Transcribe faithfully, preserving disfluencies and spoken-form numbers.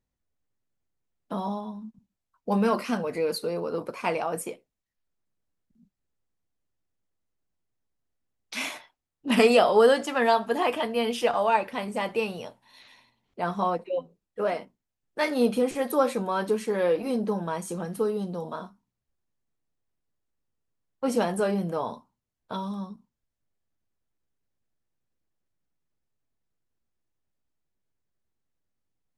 哦，我没有看过这个，所以我都不太了解。没有，我都基本上不太看电视，偶尔看一下电影，然后就对。那你平时做什么？就是运动吗？喜欢做运动吗？不喜欢做运动。哦，